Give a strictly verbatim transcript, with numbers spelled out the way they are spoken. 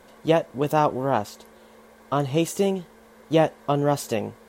yet without rest, unhasting, yet unresting.